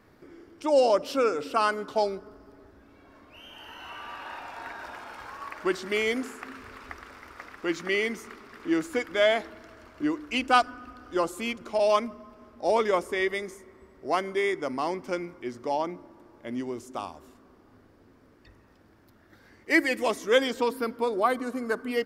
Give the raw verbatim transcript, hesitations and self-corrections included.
坐赤山空, which means, which means you sit there, you eat up your seed corn, all your savings, one day the mountain is gone and you will starve. If it was really so simple, why do you think the P A